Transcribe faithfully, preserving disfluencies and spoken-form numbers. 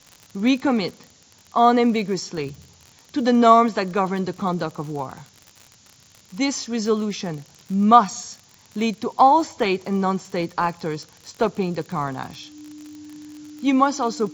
recommit unambiguously to the norms that govern the conduct of war. This resolution must lead to all state and non-state actors stopping the carnage. You must also